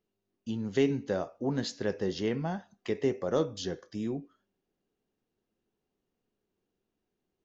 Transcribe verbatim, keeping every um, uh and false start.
Inventa un estratagema que té per objectiu